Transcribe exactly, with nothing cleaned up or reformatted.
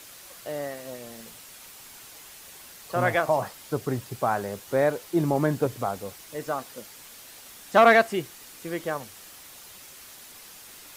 Eh... Ciao ragazzi. Host principale per il momento svago. Esatto. Ciao ragazzi, ci vediamo.